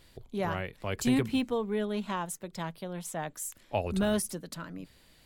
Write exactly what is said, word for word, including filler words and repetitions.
Yeah. Right. Like, Do think people of, really have spectacular sex all the time? Most of the time.